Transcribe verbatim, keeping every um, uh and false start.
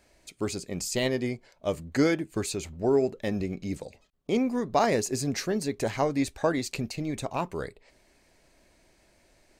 versus insanity, of good versus world-ending evil. In-group bias is intrinsic to how these parties continue to operate.